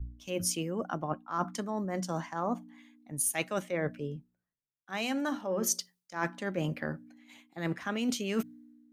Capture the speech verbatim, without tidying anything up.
educates you about optimal mental health and psychotherapy. I am the host, Doctor Banker, and I'm coming to you